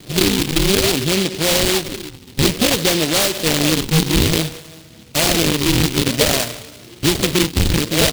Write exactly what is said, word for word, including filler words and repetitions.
he knew and him to praise. He could have done the right thing with the people, honoring the God. He could be